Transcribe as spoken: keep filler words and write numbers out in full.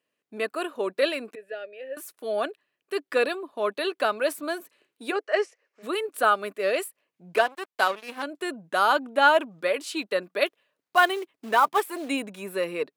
مےٚ کوٚر ہوٹل انتظامیہس فون تہٕ کٔرٕم ہوٹل کمرس منٛز یوٚت أسۍ وٕنی ژامٕتۍ ٲسۍ گندٕ تولیہٚن تہٕ داغدار بیڈ شیٹن پیٹھ پنٕنۍ ناپسندیدگی ظٲہر۔